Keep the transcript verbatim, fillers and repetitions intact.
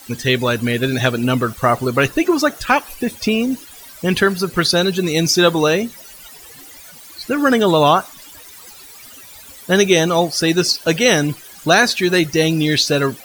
the table I'd made. I didn't have it numbered properly, but I think it was like top fifteen in terms of percentage in the N C double A. So they're running a lot. And again, I'll say this again, last year they dang near set a